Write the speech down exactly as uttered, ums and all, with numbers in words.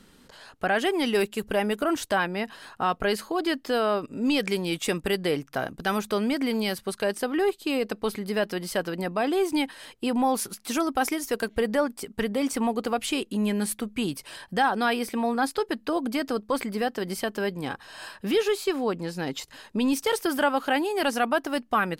Поражение легких при омикрон-штамме происходит медленнее, чем при дельта, потому что он медленнее спускается в легкие, это после девятого-десятого дня болезни, и, мол, тяжелые последствия, как при дельте, при дельте могут и вообще и не наступить. Да, ну а если, мол, наступит, то где-то вот после девятого-десятого дня. Вижу сегодня, значит, Министерство здравоохранения разрабатывает памятку